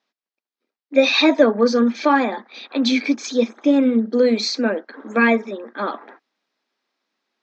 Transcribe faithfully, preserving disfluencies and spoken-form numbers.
The heather was on fire, and you could see a thin blue smoke rising up.